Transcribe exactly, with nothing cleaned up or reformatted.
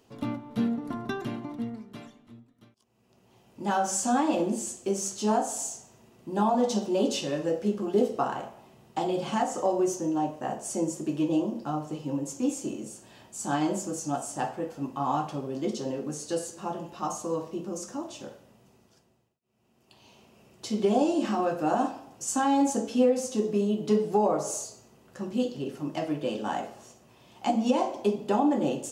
Now, science is just knowledge of nature that people live by, and it has always been like that since the beginning of the human species. Science was not separate from art or religion, it was just part and parcel of people's culture. Today, however, science appears to be divorced completely from everyday life, and yet it dominates